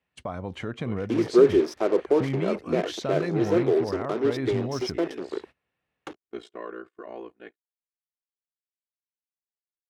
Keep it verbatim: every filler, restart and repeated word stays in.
Bible Church in Redwood These bridges have a portion we meet of each Sunday morning for our praise and worship. The starter for all of next